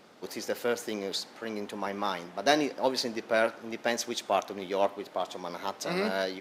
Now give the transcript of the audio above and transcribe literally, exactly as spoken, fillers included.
what is the first thing that springs into my mind. But then it obviously dep depends which part of New York, which part of Manhattan. Mm-hmm. uh, you